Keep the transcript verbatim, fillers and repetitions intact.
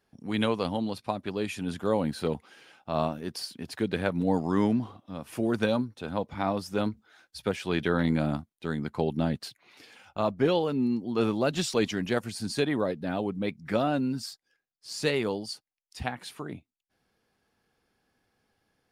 we know the homeless population is growing, so uh, it's it's good to have more room uh, for them to help house them, especially during uh, during the cold nights. Uh, bill in the legislature in Jefferson City right now would make guns sales tax-free.